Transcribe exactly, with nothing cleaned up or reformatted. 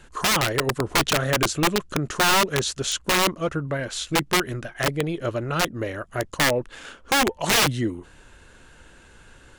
cry over which I had as little control as the scream uttered by a sleeper in the agony of a nightmare. I called, "Who are you?"